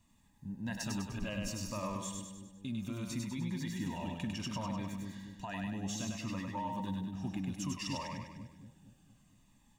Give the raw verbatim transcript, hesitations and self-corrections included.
Neto would present as those inverted wingers, if you like, and just kind of playing more centrally rather than hugging the touchline.